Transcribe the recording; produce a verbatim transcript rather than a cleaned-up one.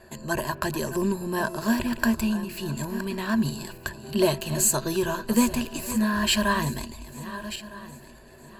المرأة قد يظنهما غارقتين في نوم عميق، لكن الصغيرة ذات الاثنى عشر عاما